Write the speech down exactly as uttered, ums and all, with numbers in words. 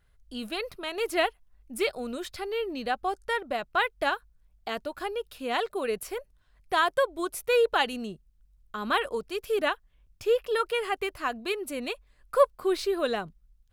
Event manager যে অনুষ্ঠানের নিরাপত্তার ব্যাপারটা এতখানি খেয়াল করেছেন তা তো বুঝতেই পারিনি! আমার অতিথিরা ঠিক লোকের হাতে থাকবেন জেনে খুব খুশি হলাম।